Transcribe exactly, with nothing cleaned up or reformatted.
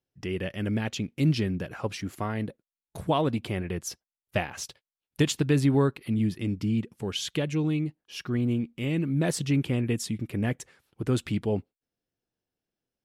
data, and a matching engine that helps you find quality candidates fast. Ditch the busy work and use Indeed for scheduling, screening, and messaging candidates so you can connect with those people